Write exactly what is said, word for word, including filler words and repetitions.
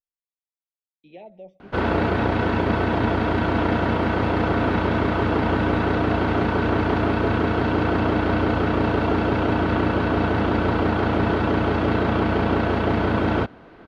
Hi ha dos tipus